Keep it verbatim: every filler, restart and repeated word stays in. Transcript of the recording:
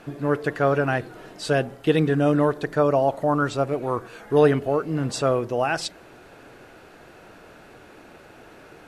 North Dakota, and I said getting to know North Dakota, all corners of it were really important. And so the last